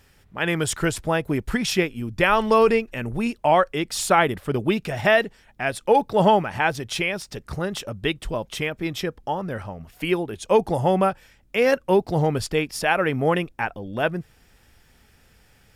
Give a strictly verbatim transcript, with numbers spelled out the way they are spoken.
My name is Chris Plank. We appreciate you downloading, and we are excited for the week ahead as Oklahoma has a chance to clinch a Big twelve championship on their home field. It's Oklahoma and Oklahoma State Saturday morning at eleven.